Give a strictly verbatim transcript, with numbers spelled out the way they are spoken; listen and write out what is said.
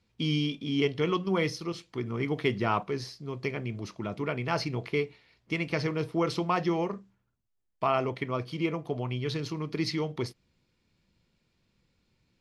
Y, y entonces los nuestros, pues no digo que ya pues no tengan ni musculatura ni nada, sino que tienen que hacer un esfuerzo mayor para lo que no adquirieron como niños en su nutrición, pues